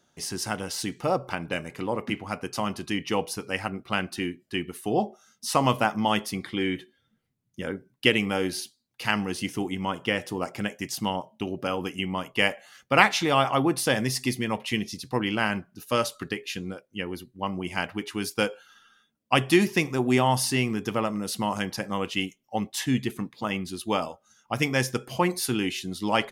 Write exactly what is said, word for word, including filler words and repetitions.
has had a superb pandemic. A lot of people had the time to do jobs that they hadn't planned to do before. Some of that might include, you know, getting those cameras you thought you might get, or that connected smart doorbell that you might get. But actually, I, I would say, and this gives me an opportunity to probably land the first prediction that, you know, was one we had, which was that I do think that we are seeing the development of smart home technology on two different planes as well. I think there's the point solutions like